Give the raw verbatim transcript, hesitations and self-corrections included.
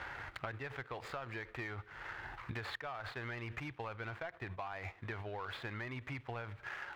a difficult subject to discuss, and many people have been affected by divorce, and many people have